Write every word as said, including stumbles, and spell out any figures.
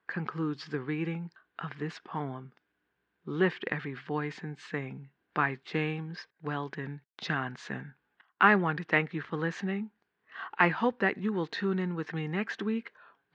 concludes the reading of this poem, Lift Every Voice and Sing, by James Weldon Johnson. I want to thank you for listening. I hope that you will tune in with me next week